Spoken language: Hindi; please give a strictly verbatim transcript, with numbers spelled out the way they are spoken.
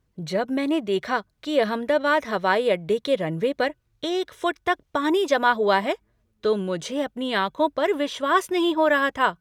जब मैंने देखा कि अहमदाबाद हवाई अड्डे के रनवे पर एक फुट तक पानी जमा हुआ है तो मुझे अपनी आँखों पर विश्वास नहीं हो रहा था।